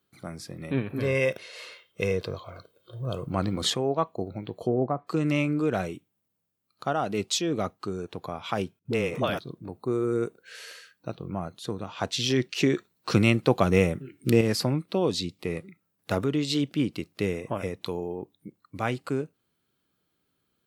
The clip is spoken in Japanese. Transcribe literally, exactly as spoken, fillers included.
なんですよね。うんうん、で、えっと、だから、どうだろう。まあでも小学校、ほんと高学年ぐらいからで、中学とか入って、はい、僕だとまあちょうどはちじゅうきゅう、きゅうねんとかで、で、その当時って ダブリュージーピー って言って、はい、えっと、バイク